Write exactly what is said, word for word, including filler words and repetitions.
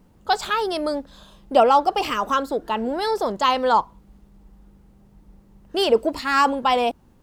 ก็ใช่ไงมึงเดี๋ยวเราก็ไปหาความสุขกันมึงไม่ต้องสนใจมันหรอกนี่เดี๋ยวกูพามึงไปเลย